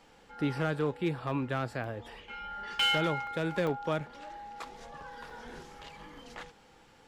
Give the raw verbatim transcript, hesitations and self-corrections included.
तीसरा जो कि हम जहाँ से आए थे। चलो चलते ऊपर।